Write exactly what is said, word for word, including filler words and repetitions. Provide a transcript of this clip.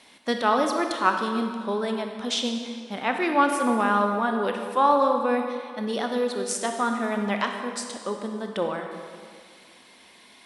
The dollies were talking and pulling and pushing, and every once in a while one would fall over and the others would step on her in their efforts to open the door.